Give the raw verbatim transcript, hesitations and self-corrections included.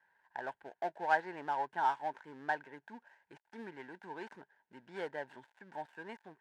Alors pour encourager les Marocains à rentrer malgré tout et stimuler le tourisme, des billets d'avion subventionnés sont